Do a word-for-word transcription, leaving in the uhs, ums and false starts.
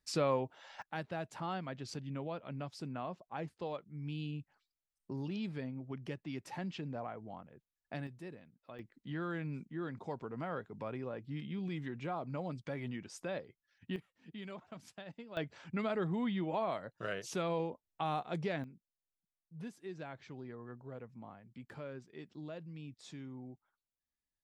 So at that time, I just said, you know what, enough's enough. I thought me leaving would get the attention that I wanted. And it didn't. Like, you're in you're in corporate America, buddy. Like, you you leave your job, no one's begging you to stay. You you know what I'm saying? Like, no matter who you are. Right. So uh, again, this is actually a regret of mine, because it led me to